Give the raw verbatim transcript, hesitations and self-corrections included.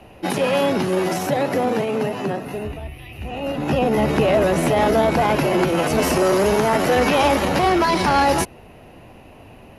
Circling with nothing but hate in a carousel of agony. So slowly I forget, and my heart